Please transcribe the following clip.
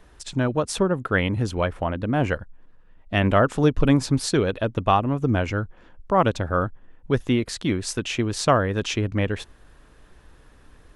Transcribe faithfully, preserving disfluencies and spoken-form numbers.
to know what sort of grain his wife wanted to measure, and artfully putting some suet at the bottom of the measure, brought it to her, with the excuse that she was sorry that she had made her